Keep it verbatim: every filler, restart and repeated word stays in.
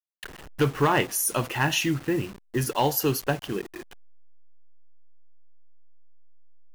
The price of cashew thinning is also speculated.